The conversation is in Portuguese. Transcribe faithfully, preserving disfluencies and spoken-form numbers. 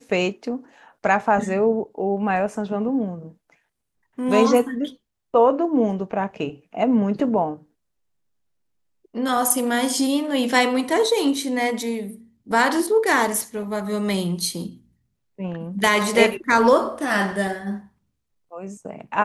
feito para fazer o, o maior São João do mundo. Vem Nossa, gente de todo mundo para aqui. É muito bom. nossa, imagino. E vai muita gente, né? De vários lugares, provavelmente. Sim. A cidade deve ficar lotada. Pois é.